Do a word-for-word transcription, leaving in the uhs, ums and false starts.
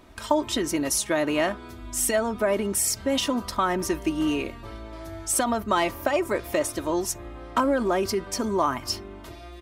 cultures in Australia celebrating special times of the year. Some of my favourite festivals are related to light.